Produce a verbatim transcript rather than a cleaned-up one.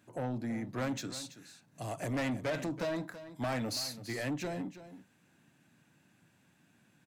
all the branches. Uh, a main battle tank minus the engine,